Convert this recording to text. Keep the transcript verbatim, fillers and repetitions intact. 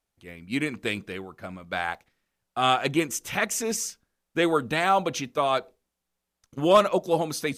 game. You didn't think they were coming back. Uh, against Texas, they were down, but you thought, one, Oklahoma State's